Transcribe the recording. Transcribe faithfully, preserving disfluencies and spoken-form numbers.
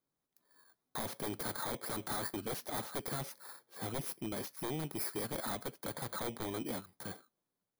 Auf den Kakaoplantagen Westafrikas verrichten meist Jungen die schwere Arbeit der Kakaobohnenernte.